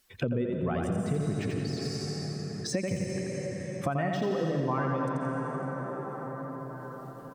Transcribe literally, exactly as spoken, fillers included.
amid rising temperatures. Second, financial and environmental